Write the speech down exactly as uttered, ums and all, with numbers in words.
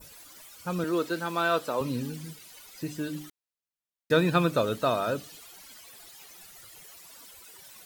他们如果真他妈要找你，其实相信他们找得到啊。